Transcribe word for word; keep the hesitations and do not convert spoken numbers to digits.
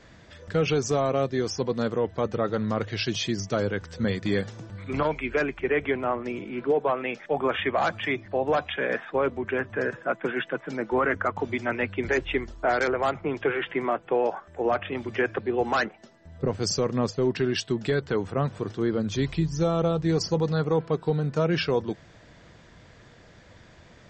Kaže za Radio Slobodna Evropa Dragan Markešić iz Direct Medije. Mnogi veliki regionalni i globalni oglašivači povlače svoje budžete sa tržišta Crne Gore kako bi na nekim većim relevantnim tržištima to povlačenje budžeta bilo manje. Profesor na sveučilištu Goethe u Frankfurtu Ivan Đikić za Radio Slobodna Evropa komentariše odluku